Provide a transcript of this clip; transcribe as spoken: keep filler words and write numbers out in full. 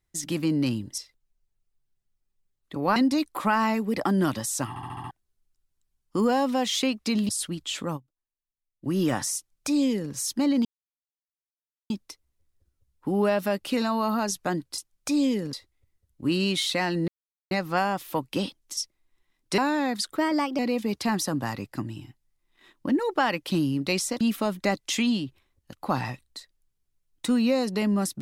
is giving names. The one they cry with another song. Whoever shake the sweet shrub, we are still smelling it. Whoever kill our husband, still, we shall never forget. The wives cry like that every time somebody come here. When nobody came, they set leaf of that tree quiet. Two years they must be.